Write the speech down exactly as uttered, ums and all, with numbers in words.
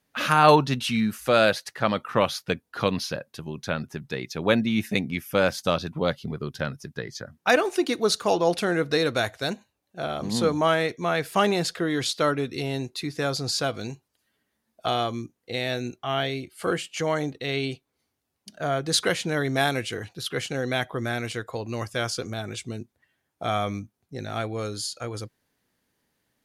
how did you first come across the concept of alternative data? When do you think you first started working with alternative data? I don't think it was called alternative data back then. Um, mm. So my my finance career started in two thousand seven, um, and I first joined a uh, discretionary manager, discretionary macro manager called North Asset Management. Um, you know, I was I was a